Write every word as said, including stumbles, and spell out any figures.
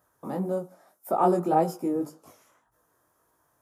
am Ende für alle gleich gilt.